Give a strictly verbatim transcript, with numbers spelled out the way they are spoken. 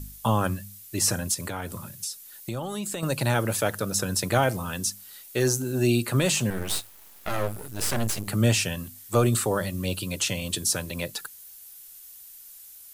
on the sentencing guidelines. The only thing that can have an effect on the sentencing guidelines is the commissioners of the Sentencing Commission voting for and making a change and sending it to